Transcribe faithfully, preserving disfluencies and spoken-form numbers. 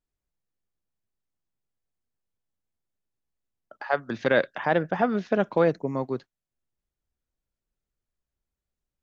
بحب الفرق، حابب بحب الفرق القوية تكون موجودة.